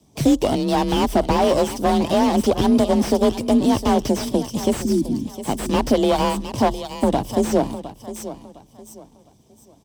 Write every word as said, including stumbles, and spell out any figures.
Krieg in Myanmar vorbei ist, wollen er und die anderen zurück in ihr altes friedliches Leben, als Mathelehrer, Koch oder Friseur.